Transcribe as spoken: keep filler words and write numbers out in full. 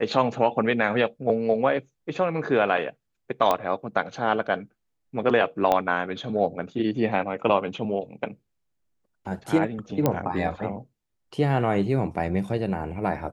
ไอช่องเฉพาะคนเวียดนามเขาอยากงงงว่าไอไอช่องนี้มันคืออะไรอ่ะไปต่อแถวคนต่างชาติแล้วกันมันก็เลยแบบรอนานเป็นชั่วโมงกันที่ที่ฮานอยก็รอเป็นชั่วโมงเหมือนกันอ่าที่ช้าจริงๆสนามที่ผมไปอ่ะไม่บินเข้าที่ฮานอยที่ผมไปไม่ค่อยจะนานเท่าไหร่ครับ